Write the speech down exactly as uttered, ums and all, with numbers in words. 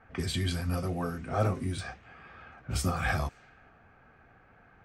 I guess using another word. I don't use it. It's not hell.